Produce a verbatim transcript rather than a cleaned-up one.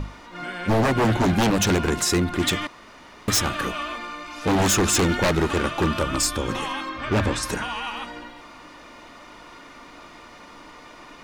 Un luogo in cui il vino celebra il semplice e sacro. O forse un quadro che racconta una storia, la vostra.